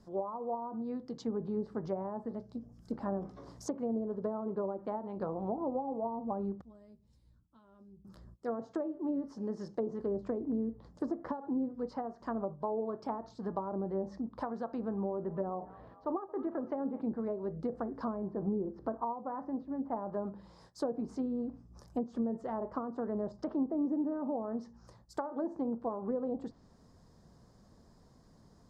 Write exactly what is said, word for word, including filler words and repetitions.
wah-wah mute that you would use for jazz, and to, to kind of stick it in the end of the bell and go like that, and then go wah-wah-wah while you play. Um, there are straight mutes, and this is basically a straight mute. There's a cup mute, which has kind of a bowl attached to the bottom of this, and covers up even more the bell. So lots of different sounds you can create with different kinds of mutes, but all brass instruments have them. So if you see instruments at a concert and they're sticking things into their horns, start listening for really interesting